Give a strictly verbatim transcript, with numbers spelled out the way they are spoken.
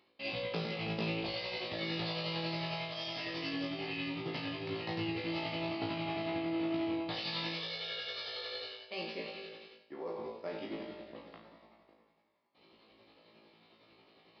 Thank you. You're welcome. Thank you.